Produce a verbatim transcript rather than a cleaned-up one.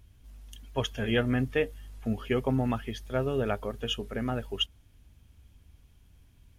Posteriormente fungió como magistrado de la Corte Suprema de Justicia.